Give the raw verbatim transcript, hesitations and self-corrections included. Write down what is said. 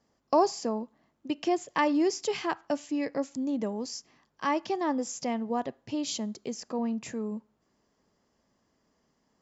Also, because I used to have a fear of needles, I can understand what a patient is going through.